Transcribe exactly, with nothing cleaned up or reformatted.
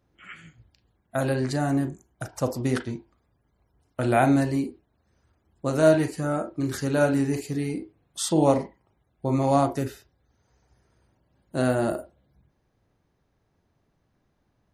على الجانب التطبيقي العملي، وذلك من خلال ذكر صور ومواقف